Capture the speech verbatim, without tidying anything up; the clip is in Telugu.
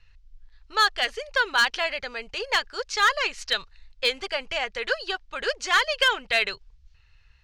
మా కజిన్తో మాట్లాడటమంటే నాకు చాలా ఇష్టం, ఎందుకంటే అతడు ఎప్పుడూ జాలీగా ఉంటాడు.